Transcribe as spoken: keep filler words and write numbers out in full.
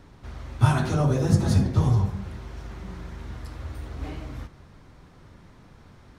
para que lo obedezcas en todo.